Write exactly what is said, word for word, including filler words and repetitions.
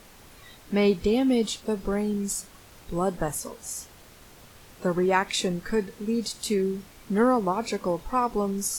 may damage the brain's blood vessels. The reaction could lead to neurological problems